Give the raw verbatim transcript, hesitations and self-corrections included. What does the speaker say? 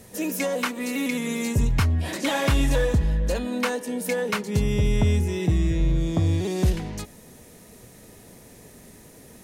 Things say you be easy, yeah easy. Them that things say you be easy.